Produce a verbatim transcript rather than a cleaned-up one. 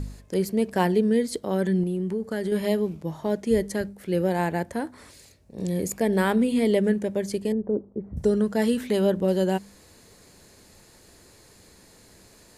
तो इसमें काली मिर्च और नींबू का जो है वो बहुत ही अच्छा फ्लेवर आ रहा था। इसका नाम ही है लेमन पेपर चिकन, तो इस दोनों का ही फ्लेवर बहुत ज़्यादा